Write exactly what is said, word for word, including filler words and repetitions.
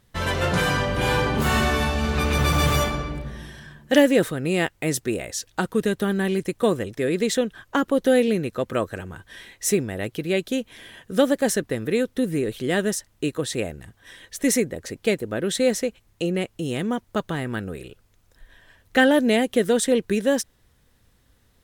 Ραδιοφωνία ες μπι ες. Ακούτε το αναλυτικό δελτίο ειδήσεων από το ελληνικό πρόγραμμα. Σήμερα Κυριακή, δώδεκα Σεπτεμβρίου του δύο χιλιάδες είκοσι ένα. Στη σύνταξη και την παρουσίαση είναι η Έμα Παπαεμμανουήλ. Καλά νέα και δόση ελπίδας